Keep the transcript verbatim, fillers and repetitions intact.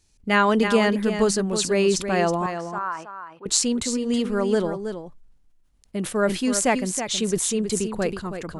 Now and again her bosom was raised by a long sigh, which seemed to relieve her a little, and for a few seconds she would seem to be quite comfortable.